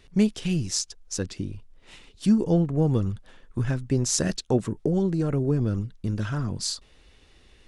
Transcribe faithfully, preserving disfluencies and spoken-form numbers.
"Make haste," said he, "you old woman, who have been set over all the other women in the house."